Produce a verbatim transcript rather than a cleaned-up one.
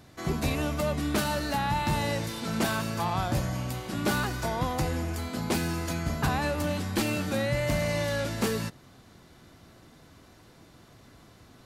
Give up my life, my heart, my home. I would give everything.